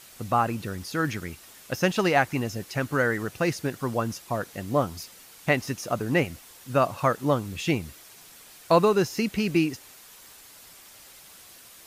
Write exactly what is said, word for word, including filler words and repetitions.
the body during surgery, essentially acting as a temporary replacement for one's heart and lungs, hence its other name, the heart-lung machine. Although the C P B